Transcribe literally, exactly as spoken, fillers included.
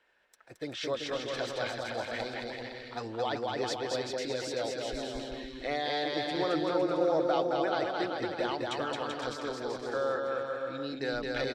I think short-term Tesla has more pain. I like, like this place, T S L Q. And if you want to learn more about when I think the downturn on Tesla will occur, you need to pay